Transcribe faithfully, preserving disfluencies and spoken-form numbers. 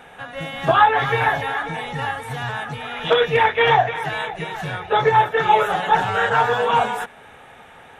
सुनिए के तबीयत